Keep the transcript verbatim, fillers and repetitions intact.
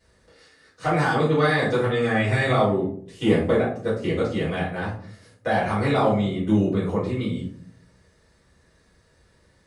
คำถามก็คือว่าจะทำยังไงให้เราเถียงไปจะเถียงก็เถียงแหละนะแต่ทำให้เรามีดูเป็นคนที่มี